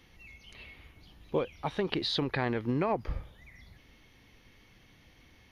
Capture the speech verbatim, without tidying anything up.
But I think it's some kind of knob.